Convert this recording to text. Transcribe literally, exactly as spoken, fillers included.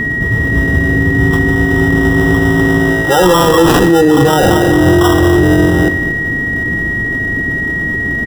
Hold on, let's see what we got.